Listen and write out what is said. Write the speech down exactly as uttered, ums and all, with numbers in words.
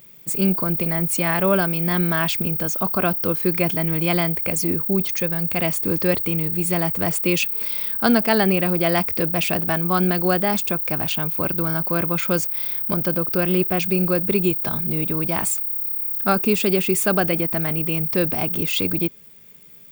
Az inkontinenciáról, ami nem más, mint az akarattól függetlenül jelentkező húgycsövön keresztül történő vizeletvesztés. Annak ellenére, hogy a legtöbb esetben van megoldás, csak kevesen fordulnak orvoshoz, mondta dr. Lépes-Bingold Brigitta, nőgyógyász. A Késegyesi Szabadegyetemen idén több egészségügyi